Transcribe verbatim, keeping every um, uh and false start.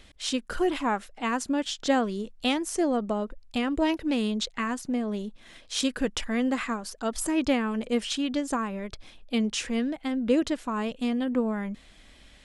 She could have as much jelly and Syllabug and Blancmange as Millie. She could turn the house upside down if she desired, and trim and beautify and adorn.